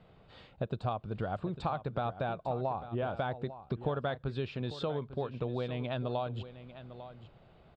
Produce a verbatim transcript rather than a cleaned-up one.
at the top of the draft. We've talked about that a lot. The fact that the quarterback position is so important to winning and the longevity.